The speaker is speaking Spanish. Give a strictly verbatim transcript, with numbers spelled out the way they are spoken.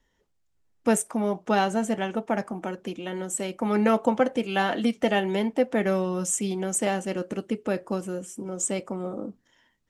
Pues como puedas hacer algo para compartirla, no sé, como no compartirla literalmente, pero sí, no sé, hacer otro tipo de cosas, no sé, como